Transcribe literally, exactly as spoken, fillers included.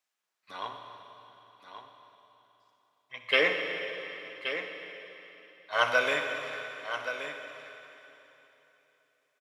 ¿No? ¿No? Okey, okey. Ándale, ándale.